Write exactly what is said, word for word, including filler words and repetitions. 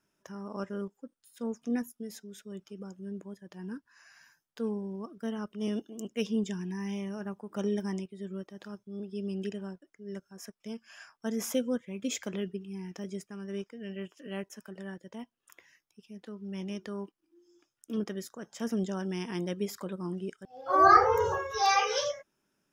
था और खुद सॉफ्टनेस महसूस हो रही थी बालों में बहुत ज़्यादा ना। तो अगर आपने कहीं जाना है और आपको कलर लगाने की ज़रूरत है तो आप ये मेहंदी लगा लगा सकते हैं। और इससे वो रेडिश कलर भी नहीं आया था, जिसका मतलब एक रेड सा कलर आता था। ठीक है, तो मैंने तो मतलब इसको अच्छा समझा और मैं आइंदा भी इसको लगाऊंगी। और